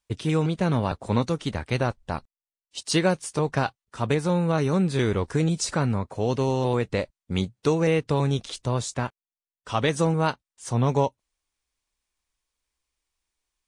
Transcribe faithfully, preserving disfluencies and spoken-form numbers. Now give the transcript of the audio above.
敵を見たのはこの時だけだった。しちがつとおか、カベゾンはよんじゅうろくにちかんの行動を終えて、ミッドウェー島に帰投した。カベゾンは、その後、